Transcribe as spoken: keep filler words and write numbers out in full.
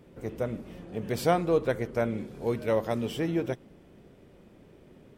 Que están empezando, otras que están hoy trabajándose y otras